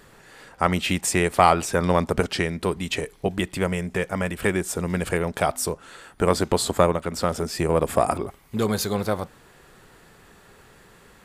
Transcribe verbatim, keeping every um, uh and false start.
amicizie false al novanta per cento, dice obiettivamente a me di Fedez non me ne frega un cazzo, però se posso fare una canzone a San Siro vado a farla. Dove secondo te ha fatto